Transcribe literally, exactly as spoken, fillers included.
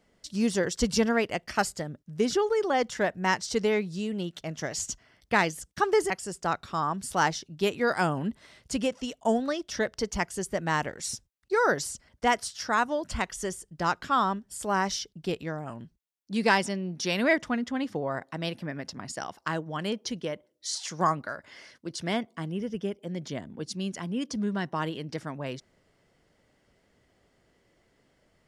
users to generate a custom, visually led trip matched to their unique interests. Guys, come visit Texas.com slash get your own to get the only trip to Texas that matters. Yours. That's traveltexas.com slash get your own. You guys, in January of twenty twenty-four, I made a commitment to myself. I wanted to get stronger, which meant I needed to get in the gym, which means I needed to move my body in different ways.